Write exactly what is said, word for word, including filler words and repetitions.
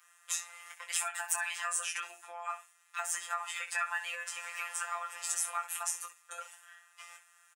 Ich wollte dann sage ich aus der Styropor. Hasse ich auch, ich krieg da immer negative Gänsehaut, wenn ich das so anfasse. So, äh.